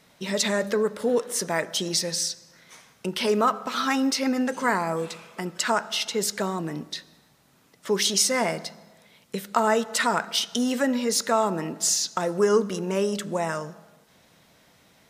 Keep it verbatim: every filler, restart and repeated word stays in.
He had heard the reports about Jesus and came up behind him in the crowd and touched his garment. For she said, "If I touch even his garments, I will be made well."